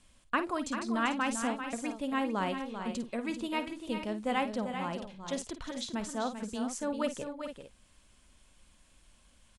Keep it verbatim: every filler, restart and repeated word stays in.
I'm going to deny myself everything I like and do everything I can think of that I don't like just to punish myself for being so wicked.